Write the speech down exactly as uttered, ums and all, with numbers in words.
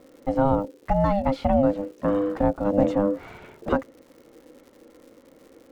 그래서 끝나기가 싫은 거죠. 아, 그럴 것 같네요. 그렇죠. 박